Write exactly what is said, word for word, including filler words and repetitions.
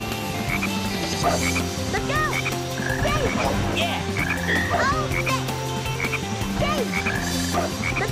Let's go! Yay! Yeah! All set! Yay! Let's